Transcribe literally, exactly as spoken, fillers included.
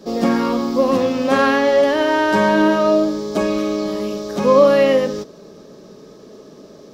Now for my love, I coil